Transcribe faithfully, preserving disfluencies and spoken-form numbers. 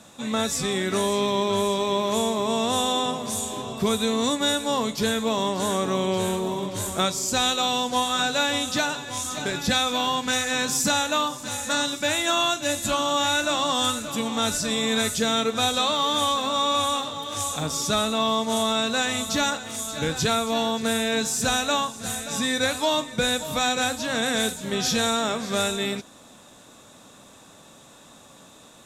مسیرو کدوم موکبارو السلام علیک به جوامع السلام من به یاد تو الان تو مسیر کربلا السلام علیک به جوامع السلام زیر قبه فرجت میشه اولین